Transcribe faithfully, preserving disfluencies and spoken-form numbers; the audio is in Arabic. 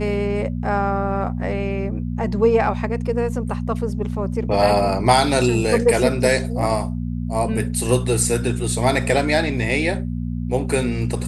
آآ آآ أدوية أو حاجات كده لازم تحتفظ بالفواتير بتاعتها فمعنى عشان كل الكلام ست ده شهور. اه اه إمم. بترد تسد الفلوس، فمعنى الكلام يعني ان هي ممكن